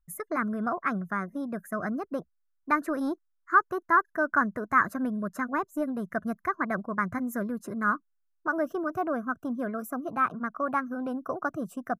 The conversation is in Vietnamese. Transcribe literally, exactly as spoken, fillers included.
sức làm người mẫu ảnh và ghi được dấu ấn nhất định. Đáng chú ý, hot TikToker còn tự tạo cho mình một trang web riêng để cập nhật các hoạt động của bản thân rồi lưu trữ nó. Mọi người khi muốn thay đổi hoặc tìm hiểu lối sống hiện đại mà cô đang hướng đến cũng có thể truy cập